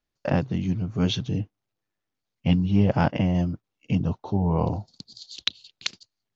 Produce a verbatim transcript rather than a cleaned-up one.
at the university, and here I am in the choral.